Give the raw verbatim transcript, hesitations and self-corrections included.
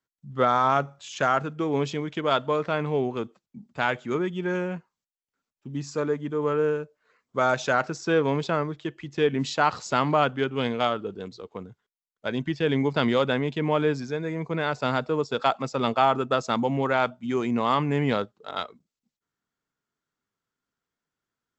بعد شرط دومش این بود که بعد بالاترین حقوق ترکیبا بگیره تو بیست سالگی دوباره، و شرط سومش هم بود که پیتر لیم شخصا باید بیاد با این قرارداد امضا کنه. بعد این پیتر لیم گفتم یه آدمیه که مالزی زندگی میکنه، اصلا حتی واسه ق... مثلا قرارداد بستن با مربی و اینا هم نمیاد